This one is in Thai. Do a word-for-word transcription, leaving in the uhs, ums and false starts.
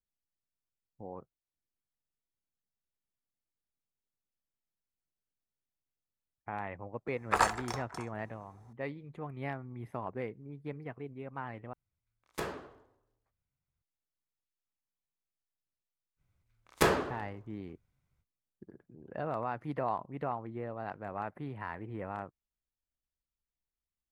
โหใช่ผมก็เป็นเหมือนกันที่ชอบซื้อมาแล้วดองแล้วยิ่งช่วงเนี้ยมันมีสอบด้วยมีเกมที่อยากเล่นเยอะมากเลยแต่ว่าใช่พี่แล้วแบบว่าพี่ดองพี่ดองไปเยอะว่าแบบว่าพี่หาวิธีว่า